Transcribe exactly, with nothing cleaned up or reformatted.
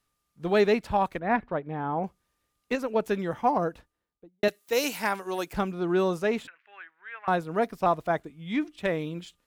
the way they talk and act right now isn't what's in your heart, but yet they haven't really come to the realization and fully realize and reconcile the fact that you've changed